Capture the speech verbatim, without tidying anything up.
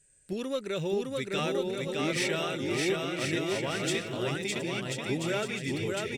પૂર્વગ્રહો વિકારો વિકાશા અને અવાંછિત માહિતીથી ગુંગળાવી દીધો છે.